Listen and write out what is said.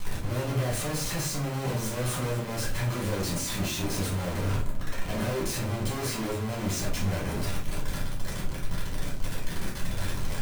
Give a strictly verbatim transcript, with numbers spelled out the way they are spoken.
Then their false testimony is therefore the most aggravated species of murder, and Oates had been guilty of many such murders.